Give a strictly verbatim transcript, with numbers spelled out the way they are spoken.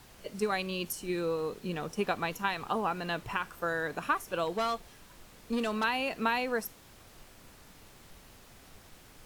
do I need to, you know, take up my time? Oh, I'm going to pack for the hospital. Well, you know, my, my response